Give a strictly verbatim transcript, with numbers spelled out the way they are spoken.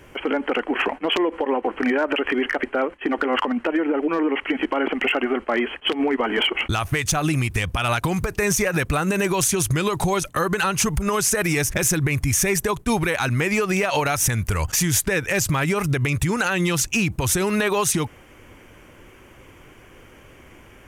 excelente recurso, no solo por la oportunidad de recibir capital, sino que los comentarios de algunos de los principales empresarios del país son muy valiosos. La fecha límite para la competencia de plan de negocios MillerCoors Urban Entrepreneur Series es el veintiséis de octubre al mediodía hora centro. Si usted es mayor de veintiún años y posee un negocio